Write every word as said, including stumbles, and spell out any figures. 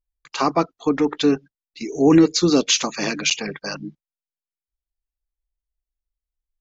Tabakprodukte, die ohne Zusatzstoffe hergestellt werden.